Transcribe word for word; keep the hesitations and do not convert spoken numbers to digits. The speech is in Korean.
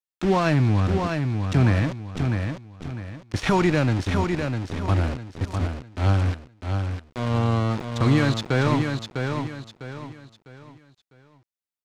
뚜아에무아 전에 전에 세월이라는 세월이라는 관할 관할 아, 아, 어, 정의연 씨가요? 정의연 씨가요?